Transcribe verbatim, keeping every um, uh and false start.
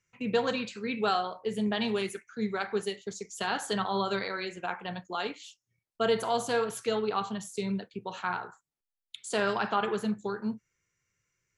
The ability to read well is in many ways a prerequisite for success in all other areas of academic life, but it's also a skill we often assume that people have. So I thought it was important